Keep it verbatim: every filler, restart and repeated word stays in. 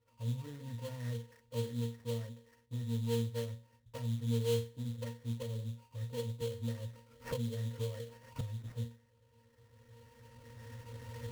I'm really glad that it looks like using Weaver and Vanilla seems to actually go. I got a bit of love from the Android.